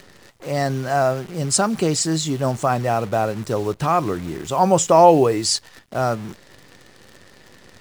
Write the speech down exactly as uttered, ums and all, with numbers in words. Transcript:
And uh, in some cases, you don't find out about it until the toddler years. Almost always, um,